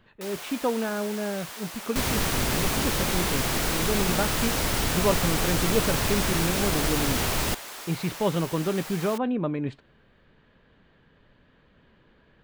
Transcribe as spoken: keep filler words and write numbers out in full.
Eh, cito una, una, un piccolissimo studio statunitense. Le donne di Bhakti divorziano il trentadue per cento in meno degli uomini e si sposano con donne più giovani ma meno istruite.